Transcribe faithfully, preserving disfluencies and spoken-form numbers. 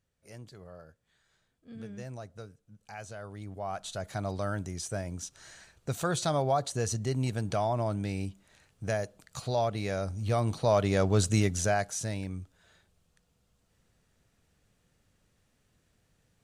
into her. Mm-hmm. But then, like, the as I rewatched, I kind of learned these things. The first time I watched this, it didn't even dawn on me that Claudia, young Claudia, was the exact same